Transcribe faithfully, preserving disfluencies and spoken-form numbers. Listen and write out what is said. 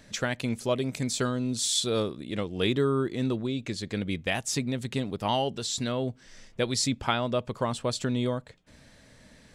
tracking flooding concerns, uh, you know, later in the week? Is it going to be that significant with all the snow that we see piled up across western New York?